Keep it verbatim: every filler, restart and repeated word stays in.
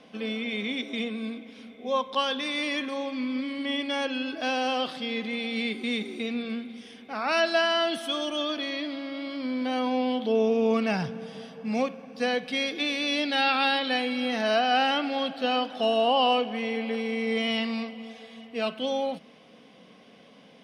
وقليل من الآخرين على سرر موضونة متكئين عليها متقابلين يطوف